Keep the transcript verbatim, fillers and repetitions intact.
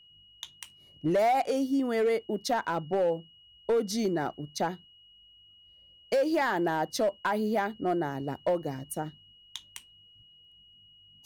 Lee ehi nwere ụcha abụọ, ojii na ụcha. Ehi a na-achọ ahịhịa nọ n'ala ọ ga-ata.